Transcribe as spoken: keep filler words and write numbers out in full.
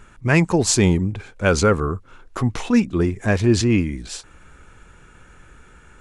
Mankell seemed, as ever, completely at his ease.